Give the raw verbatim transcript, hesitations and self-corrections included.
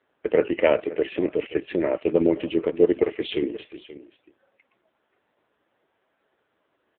è praticato e persino perfezionato da molti giocatori professionisti.